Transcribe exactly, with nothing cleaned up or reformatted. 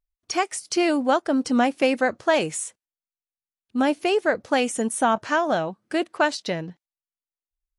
Text two. Welcome to my favorite place. My favorite place in Sao Paulo, good question.